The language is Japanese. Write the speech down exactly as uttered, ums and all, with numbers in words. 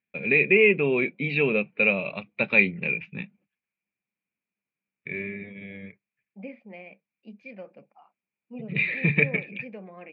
れれいど以上だったらあったかいになるんですね。へえ。ですね。いちどとかにどとか、うん、そう、いちどもある